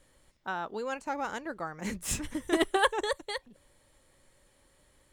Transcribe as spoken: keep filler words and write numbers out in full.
Uh, we want to talk about undergarments.